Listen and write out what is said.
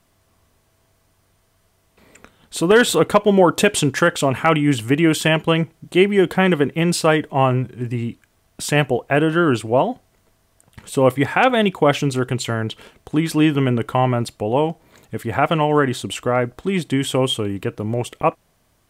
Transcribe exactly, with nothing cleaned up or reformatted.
So there's a couple more tips and tricks on how to use video sampling. Gave you a kind of an insight on the sample editor as well. So if you have any questions or concerns, please leave them in the comments below. If you haven't already subscribed, please do so so you get the most up